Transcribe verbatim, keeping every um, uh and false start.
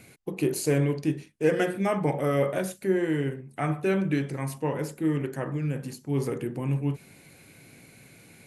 Ok, c'est noté. Et maintenant, bon, euh, est-ce que, en termes de transport, est-ce que le Cameroun dispose de bonnes routes?